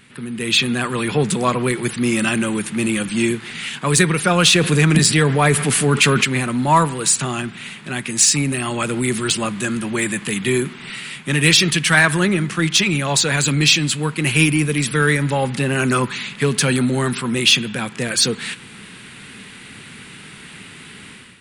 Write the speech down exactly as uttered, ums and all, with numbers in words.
recommendation. That really holds a lot of weight with me, and I know with many of you. I was able to fellowship with him and his dear wife before church, and we had a marvelous time, and I can see now why the Weavers love them the way that they do. In addition to traveling and preaching, he also has a missions work in Haiti that he's very involved in, and I know he'll tell you more information about that. So